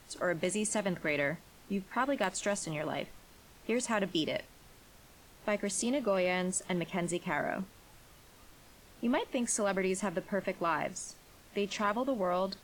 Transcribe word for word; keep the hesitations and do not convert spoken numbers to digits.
or a busy seventh grader, you've probably got stress in your life. Here's How to Beat It. By Christina Goyens and Mackenzie Caro. You might think celebrities have the perfect lives. They travel the world,